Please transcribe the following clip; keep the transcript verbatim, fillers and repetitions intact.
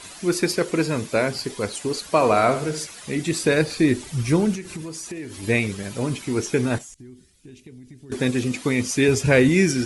que você se apresentasse com as suas palavras e dissesse de onde que você vem, né? De onde que você nasceu. Eu acho que é muito importante a gente conhecer as raízes